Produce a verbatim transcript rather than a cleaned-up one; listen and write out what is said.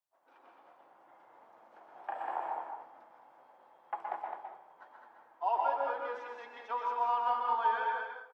Afet bölgesindeki çalışmalardan dolayı